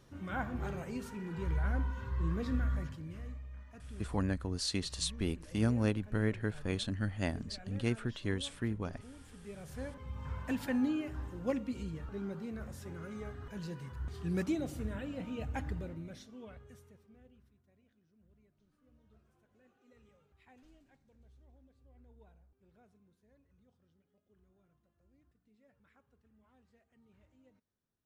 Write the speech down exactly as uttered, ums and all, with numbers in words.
Before Nicholas ceased to speak, the young lady buried her face in her hands and gave her tears free way.